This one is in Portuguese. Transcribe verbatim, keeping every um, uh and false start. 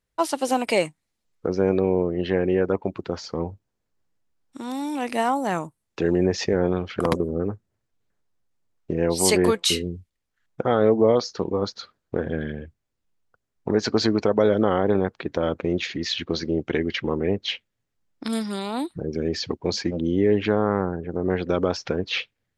Nossa, tá fazendo o quê? fazendo engenharia da computação. Hum, legal, Léo. Termina esse ano, no final do ano. E aí eu vou Você ver curte? se. Ah, eu gosto, eu gosto. É, vamos ver se eu consigo trabalhar na área, né? Porque tá bem difícil de conseguir emprego ultimamente. Uhum. Mas aí se eu conseguir, aí já, já vai me ajudar bastante.